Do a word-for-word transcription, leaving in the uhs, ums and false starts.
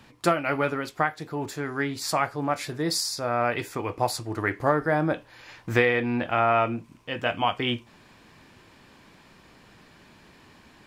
Don't know whether it's practical to recycle much of this. Uh, if it were possible to reprogram it, then um, that might be